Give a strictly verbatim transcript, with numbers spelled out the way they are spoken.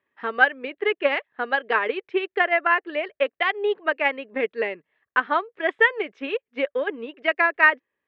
हमर मित्रकेँ हमर गाड़ी ठीक करयबाक लेल एकटा नीक मैकेनिक भेटलनि आ हम प्रसन्न छी जे ओ नीक जकाँ काज